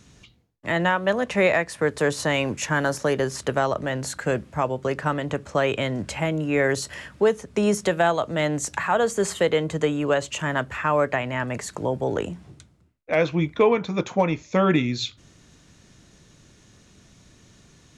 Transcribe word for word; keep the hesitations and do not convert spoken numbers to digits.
And now military experts are saying China's latest developments could probably come into play in ten years. With these developments, how does this fit into the U S China power dynamics globally? As we go into the twenty thirties,